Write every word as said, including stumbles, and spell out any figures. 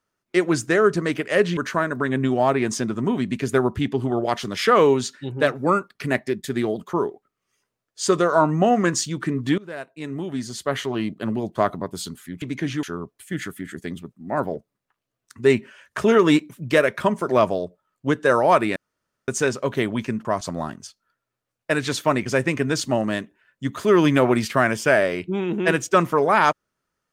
it was there to make it edgy. We're trying to bring a new audience into the movie because there were people who were watching the shows mm-hmm. that weren't connected to the old crew. So there are moments you can do that in movies, especially, and we'll talk about this in future, because you sure future, future things with Marvel, they clearly get a comfort level with their audience that says, okay, we can cross some lines. And it's just funny because I think in this moment, you clearly know what he's trying to say, mm-hmm. and it's done for laughs.